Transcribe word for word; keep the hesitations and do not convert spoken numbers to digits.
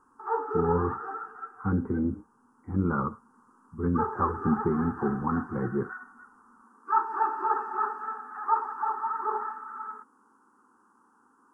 War, hunting, and love bring a thousand pains for one pleasure.